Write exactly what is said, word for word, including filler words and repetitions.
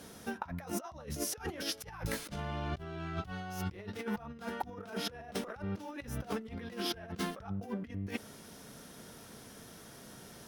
Оказалось, все ништяк. Спели вам на кураже про туристов неглиже, про убитых